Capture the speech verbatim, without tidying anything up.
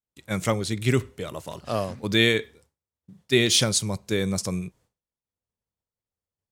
en framgångsrik grupp i alla fall. Ja. Och det, det känns som att det är nästan